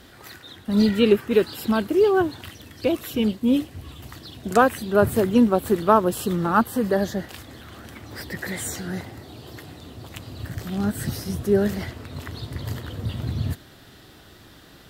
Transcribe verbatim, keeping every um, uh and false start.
На неделю вперед посмотрела. пять-семь дней. двадцать, двадцать один, двадцать два, восемнадцать даже. Ух ты, красивые. Как молодцы все сделали.